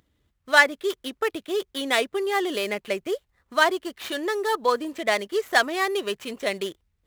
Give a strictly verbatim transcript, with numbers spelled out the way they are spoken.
వారికి ఇప్పటికే ఈ నైపుణ్యాలు లేనట్లయితే, వారికి క్షుణ్ణంగా బోధించడానికి సమయాన్ని వెచ్చించండి.